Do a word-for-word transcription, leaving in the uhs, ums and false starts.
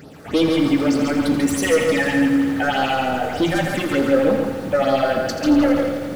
thinking he was going to be sick, and uh, he got fever though, but uh,